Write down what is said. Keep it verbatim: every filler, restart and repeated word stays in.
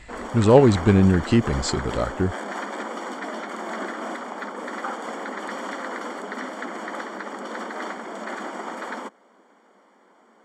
It has always been in your keeping, said the doctor.